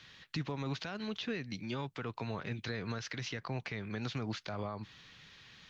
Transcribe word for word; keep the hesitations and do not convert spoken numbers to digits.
Tipo, me gustaban mucho de niño, pero como entre más crecía, como que menos me gustaban.